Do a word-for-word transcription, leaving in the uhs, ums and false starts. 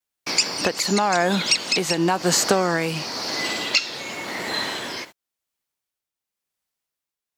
But tomorrow is another story.